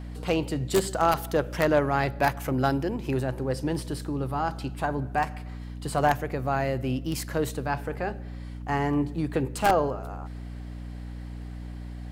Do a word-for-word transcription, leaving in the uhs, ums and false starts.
painted just after Preller arrived back from London. He was at the Westminster School of Art. He travelled back to South Africa via the east coast of Africa, and you can tell uh,